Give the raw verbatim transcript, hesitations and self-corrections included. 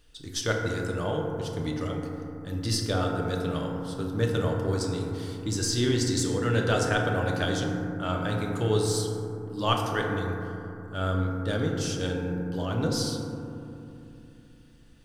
So extract the ethanol, which can be drunk, and discard the methanol. So methanol poisoning is a serious disorder, and it does happen on occasion, um, and can cause life-threatening um, damage and blindness.